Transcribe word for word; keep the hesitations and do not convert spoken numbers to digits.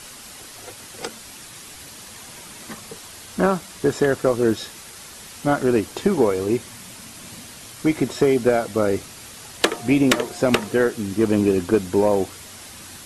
Now, this air filter is not really too oily. We could save that by beating out some dirt and giving it a good blow